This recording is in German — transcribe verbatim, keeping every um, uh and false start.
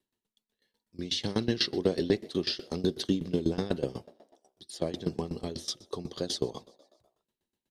Mechanisch oder elektrisch angetriebene Lader bezeichnet man als Kompressor.